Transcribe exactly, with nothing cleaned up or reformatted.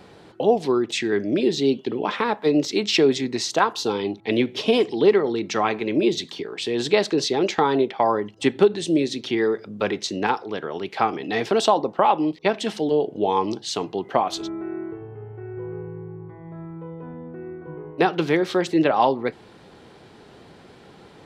over to your music, then what happens, it shows you the stop sign and you can't literally drag any music here. So as you guys can see, I'm trying it hard to put this music here, but it's not literally coming. Now if you want to solve the problem, you have to follow one simple process. Now the very first thing that I'll recommend